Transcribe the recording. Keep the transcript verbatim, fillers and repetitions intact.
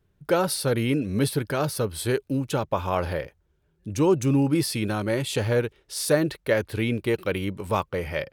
Catherine مصر کا سب سے اونچا پہاڑ ہے جو جنوبی سینا میں شہر سینٹ کیتھرین کے قریب واقع ہے۔